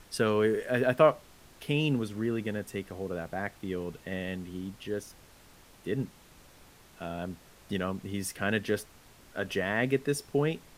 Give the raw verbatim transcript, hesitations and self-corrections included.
So it, I, I thought Kane was really going to take a hold of that backfield, and he just didn't. Um, you know, he's kind of just a jag at this point.